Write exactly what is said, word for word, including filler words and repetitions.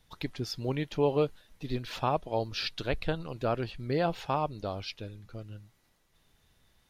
Auch gibt es Monitore, die den Farbraum strecken und dadurch mehr Farben darstellen können.